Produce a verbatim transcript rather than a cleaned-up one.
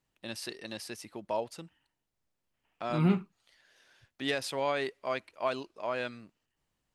in a in a city called Bolton. Um, mm-hmm. But yeah, so I I I I um